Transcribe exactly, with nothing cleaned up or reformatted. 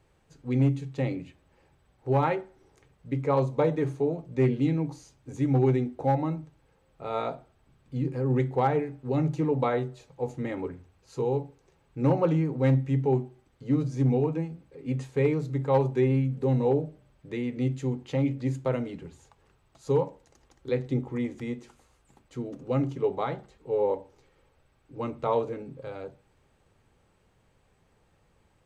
we need to change. Why? Because by default, the Linux zmoding command uh, requires one kilobyte of memory. So normally when people use zmoding, it fails because they don't know they need to change these parameters. So let's increase it to one kilobyte or one thousand uh,